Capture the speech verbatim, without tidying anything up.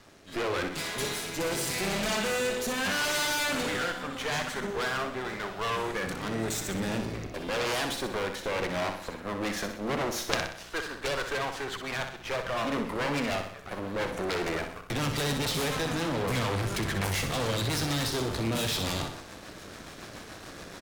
Dylan. It's just another town. We heard from Jackson Browne doing The Road and Hundreds to Men. And Larry Amsterberg starting off from her recent Little Steps. This is Dennis Elsers. We have to check on. You know, growing up, I loved the radio. You don't play this record then? Or? No, we have to do commercial. Oh, well, here's a nice little commercial.